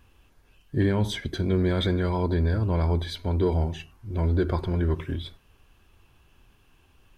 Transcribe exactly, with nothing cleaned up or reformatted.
Il est ensuite nommé ingénieur ordinaire dans l'arrondissement d'Orange, dans le département du Vaucluse.